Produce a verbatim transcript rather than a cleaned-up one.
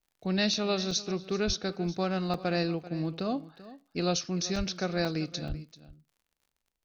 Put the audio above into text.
Conéixer les estructures que componen l'aparell locomotor i les funcions que realitzen.